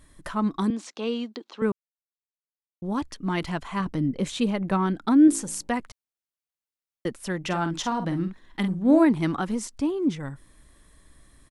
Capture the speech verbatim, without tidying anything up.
come unscathed through. What might have happened if she had gone unsuspected at Sir John Chobham and warned him of his danger?